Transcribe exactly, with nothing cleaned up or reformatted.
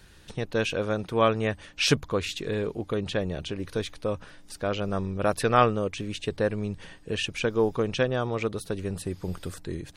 Też ewentualnie szybkość ukończenia, czyli ktoś, kto wskaże nam racjonalny oczywiście termin szybszego ukończenia, może dostać więcej punktów w tej, w